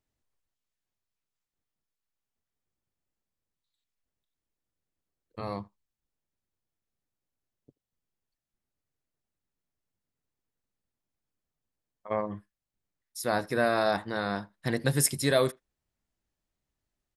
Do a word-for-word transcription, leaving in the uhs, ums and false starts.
اه. اه. بس بعد كده احنا هنتنافس كتير قوي.